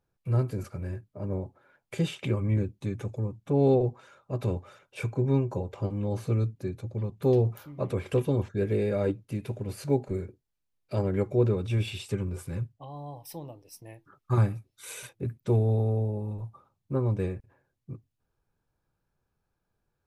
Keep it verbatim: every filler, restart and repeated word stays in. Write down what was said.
なんていうんですかね、あの、景色を見るっていうところと、あと、食文化を堪能するっていうところと、あと、うんうん。人との触れ合いっていうところ、すごく、あの、旅行では重視してるんですね。ああ、そうなんですね。はい。えっと、なので、